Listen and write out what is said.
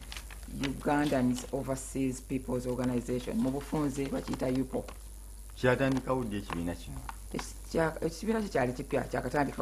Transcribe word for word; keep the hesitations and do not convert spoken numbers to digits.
Ugandans Overseas People's Organization mu bufunze bakiyita U P O kyatandikawo ddi ekibiina kino? Ekibiina kyo kyali kipya kyakatandika